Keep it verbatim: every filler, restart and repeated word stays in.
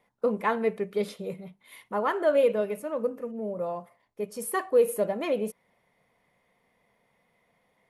Con calma e per piacere. Ma quando vedo che sono contro un muro, che ci sta questo, che a me mi